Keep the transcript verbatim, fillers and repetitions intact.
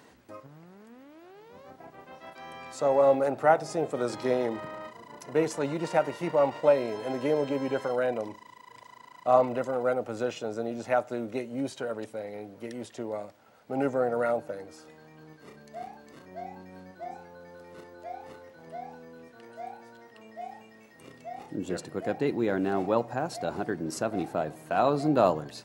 So um, in practicing for this game, basically you just have to keep on playing, and the game will give you different random, um, different random positions, and you just have to get used to everything and get used to uh, maneuvering around things. Just a quick update, we are now well past one hundred seventy-five thousand dollars.